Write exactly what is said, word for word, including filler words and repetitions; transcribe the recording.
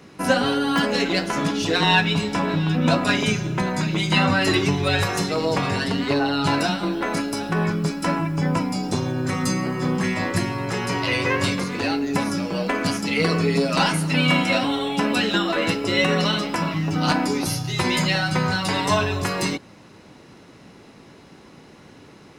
Загорят свечами, напоит меня молитвой словно ядом. Эти взгляды словно стрелы острием больное тело. Отпусти меня на волю.